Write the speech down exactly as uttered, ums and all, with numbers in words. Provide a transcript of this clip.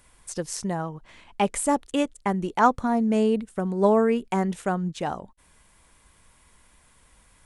of snow, except it and the Alpine maid from Laurie and from Joe.